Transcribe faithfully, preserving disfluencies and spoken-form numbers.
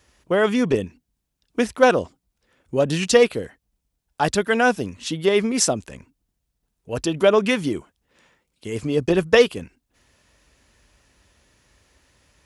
Where have you been? With Gretel. What did you take her? I took her nothing. She gave me something. What did Gretel give you? Gave me a bit of bacon.